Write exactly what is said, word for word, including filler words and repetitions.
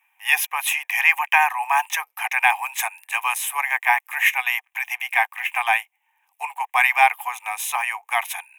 यसपछि धेरैवटा रोमाञ्चक घटना हुन्छन् जब स्वर्गका कृष्णले पृथ्वीका कृष्णलाई उनको परिवार खोज्न सहयोग गर्छन्।